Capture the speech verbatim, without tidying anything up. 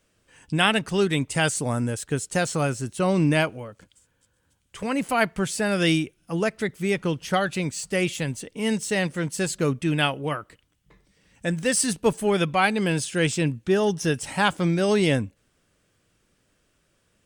not including Tesla in this because Tesla has its own network. twenty-five percent of the electric vehicle charging stations in San Francisco do not work. And this is before the Biden administration builds its half a million.